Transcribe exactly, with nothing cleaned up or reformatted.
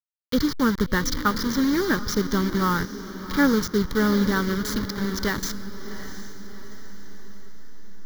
"It is one of the best houses in Europe," said Danglars, carelessly throwing down the receipt on his desk.